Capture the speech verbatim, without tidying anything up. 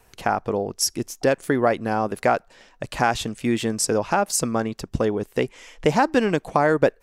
capital. It's it's debt-free right now. They've got a cash infusion, so they'll have some money to play with. They they have been an acquirer, but